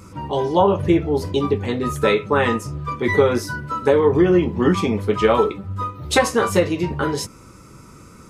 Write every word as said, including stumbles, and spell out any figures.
a lot of people's Independence Day plans because they were really rooting for Joey. Chestnut said he didn't understand